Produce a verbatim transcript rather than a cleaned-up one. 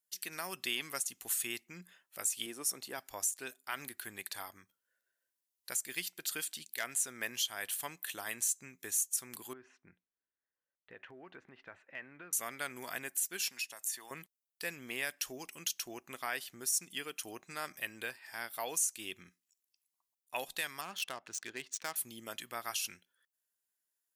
genau dem, was die Propheten, was Jesus und die Apostel angekündigt haben. Das Gericht betrifft die ganze Menschheit, vom Kleinsten bis zum Größten. Der Tod ist nicht das Ende, sondern nur eine Zwischenstation, denn mehr Tod und Totenreich müssen ihre Toten am Ende herausgeben. Auch der Maßstab des Gerichts darf niemand überraschen.